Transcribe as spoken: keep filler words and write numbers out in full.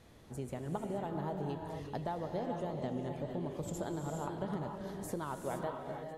يعني البعض يرى أن هذه الدعوة غير جادة من الحكومة، خصوصا أنها رهنت صناعة وإعداد